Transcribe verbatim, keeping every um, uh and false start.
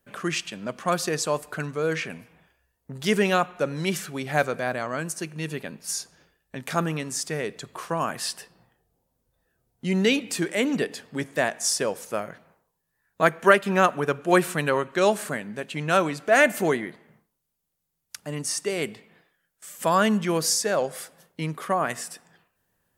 Christian, the process of conversion, giving up the myth we have about our own significance and coming instead to Christ. You need to end it with that self, though. Like breaking up with a boyfriend or a girlfriend that you know is bad for you. And instead, find yourself in Christ.